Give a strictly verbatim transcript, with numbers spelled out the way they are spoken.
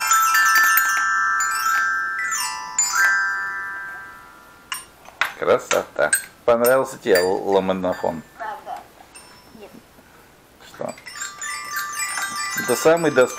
Красота. Понравился тебе ламинофон? Правда. Нет. Что? Это самый доступный.